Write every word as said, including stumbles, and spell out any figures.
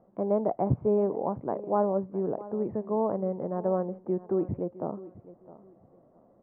and then the essay was like one was due like two weeks ago and then another one is due two weeks later.